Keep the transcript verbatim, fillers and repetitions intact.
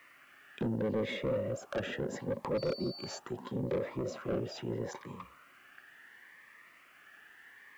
Indonesia has assured Singapore that it is taking the haze very seriously.